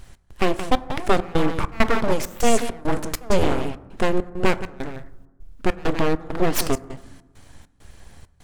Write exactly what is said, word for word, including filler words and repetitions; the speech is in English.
I think that I'm probably safer with Cleo than Buckner, but I don't risk it.